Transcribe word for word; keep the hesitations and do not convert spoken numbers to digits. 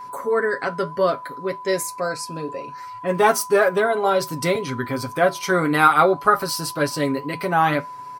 quarter of the book with this first movie. And that's that. Therein lies the danger, because if that's true, now I will preface this by saying that Nick and I have